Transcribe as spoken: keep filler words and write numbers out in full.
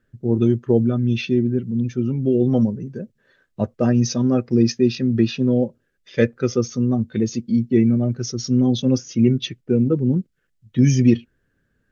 Orada bir problem yaşayabilir. Bunun çözümü bu olmamalıydı. Hatta insanlar PlayStation beşin o FAT kasasından, klasik ilk yayınlanan kasasından sonra slim çıktığında bunun düz bir